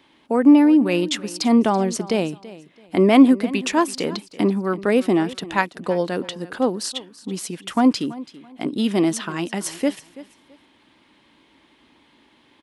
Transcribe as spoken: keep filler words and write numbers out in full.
Ordinary wage was ten dollars a day, and men who could be trusted and who were brave enough to pack the gold out to the coast received twenty, and even as high as fifty.